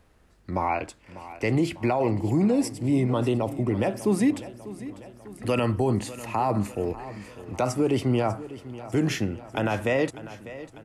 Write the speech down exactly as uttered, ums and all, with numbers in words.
malt, der nicht blau und grün ist, wie man den auf Google Maps so sieht, sondern bunt, farbenfroh. Und das würde ich mir wünschen, einer Welt,